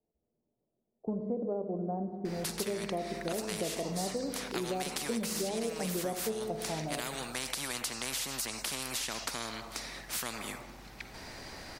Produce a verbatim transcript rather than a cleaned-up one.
Conserva abundants finestres gòtiques de permòdols i d'arc conopial en diverses façanes. And I will make you into nations, and kings shall come from you.